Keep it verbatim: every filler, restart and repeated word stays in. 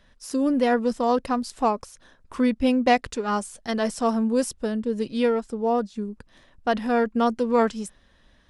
Soon therewithal comes Fawkes, creeping back to us, and I saw him whisper into the ear of the War-Duke, but heard not the word he said.